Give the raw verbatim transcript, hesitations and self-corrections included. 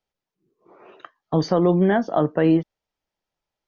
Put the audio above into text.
Els alumnes, el país i